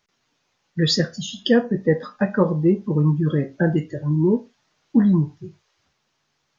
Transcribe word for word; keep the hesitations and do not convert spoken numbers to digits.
Le certificat peut être accordé pour une durée indéterminée ou limitée.